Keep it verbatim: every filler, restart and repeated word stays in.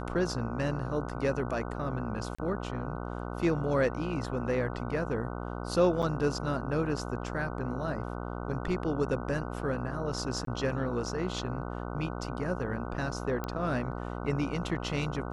prison, men held together by common misfortune feel more at ease when they are together, so one does not notice the trap in life when people with a bent for analysis and generalization meet together and pass their time in the interchange of